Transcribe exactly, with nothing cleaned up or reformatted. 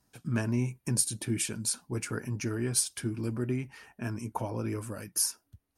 many institutions which were injurious to liberty and equality of rights.